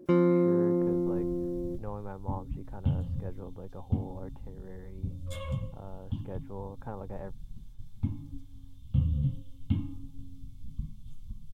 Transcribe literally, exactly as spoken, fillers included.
sure, because, like, knowing my mom, she kind of scheduled, like, a whole itinerary uh, schedule, kind of like a